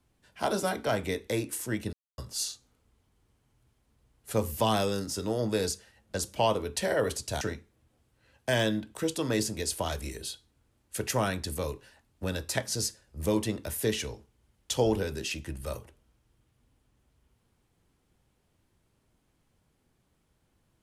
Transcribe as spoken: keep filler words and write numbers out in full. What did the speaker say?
How does that guy get eight freaking months for violence and all this as part of a terrorist attack? And Crystal Mason gets five years for trying to vote when a Texas voting official told her that she could vote.